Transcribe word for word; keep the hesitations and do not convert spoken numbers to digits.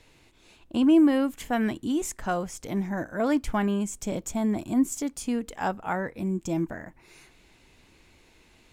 Amy moved from the East Coast in her early twenties to attend the Institute of Art in Denver.